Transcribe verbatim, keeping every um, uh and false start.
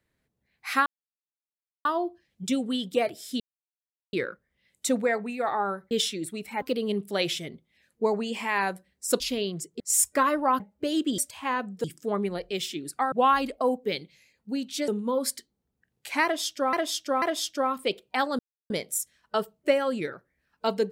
How, how do we get here to where we are issues? We've had getting inflation, where we have supply chains skyrocket. Babies have the formula issues, are wide open. We just, the most catastrophic, catastrophic elements of failure of the